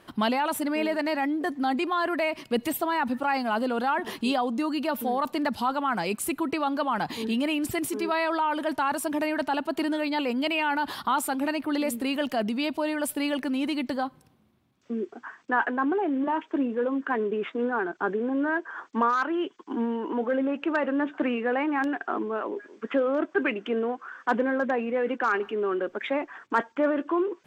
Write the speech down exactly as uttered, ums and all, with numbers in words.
മലയാള സിനിമയിലെ തന്നെ രണ്ട് നടിമാരുടെ വ്യത്യസ്തമായ അഭിപ്രായങ്ങൾ. അതിൽ ഒരാൾ ഈ ഔദ്യോഗിക ഫോറത്തിന്റെ ഭാഗമാണ്, എക്സിക്യൂട്ടീവ് അംഗമാണ്. ഇങ്ങനെ ഇൻസെൻസിറ്റീവായ ഉള്ള ആളുകൾ താരസംഘടനയുടെ തലപ്പത്തിരുന്നു കഴിഞ്ഞാൽ എങ്ങനെയാണ് ആ സംഘടനയ്ക്കുള്ളിലെ സ്ത്രീകൾക്ക്, ദിവ്യയെ പോലെയുള്ള സ്ത്രീകൾക്ക് നീതി കിട്ടുക? നമ്മളെല്ലാ സ്ത്രീകളും കണ്ടീഷനിങ് ആണ്. അതിൽ നിന്ന് മാറി മുകളിലേക്ക് വരുന്ന സ്ത്രീകളെ ഞാൻ ചേർത്ത് പിടിക്കുന്നു, അതിനുള്ള ധൈര്യം അവർ കാണിക്കുന്നുണ്ട്. പക്ഷെ മറ്റവർക്കും